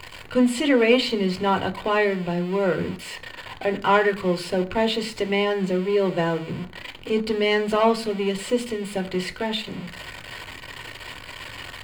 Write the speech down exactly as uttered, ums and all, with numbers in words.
Consideration is not acquired by words. An article so precious demands a real value. It demands also the assistance of discretion.